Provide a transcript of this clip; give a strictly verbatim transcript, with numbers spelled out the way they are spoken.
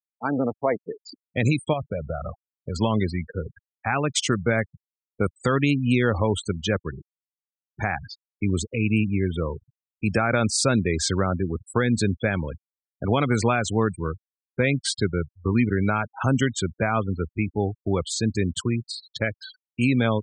I'm going to fight this. And he fought that battle as long as he could. Alex Trebek, the thirty-year host of Jeopardy, passed. He was eighty years old. He died on Sunday surrounded with friends and family. And one of his last words were, thanks to the, believe it or not, hundreds of thousands of people who have sent in tweets, texts, emails,